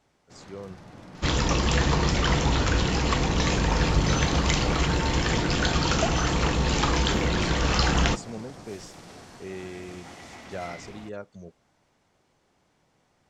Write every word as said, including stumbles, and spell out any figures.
En este momento pues eh, ya sería como